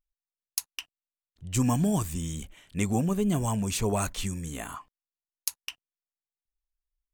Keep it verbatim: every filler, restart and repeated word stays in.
Jumamothi nĩguo mũthenya wa mũico wa kiumia.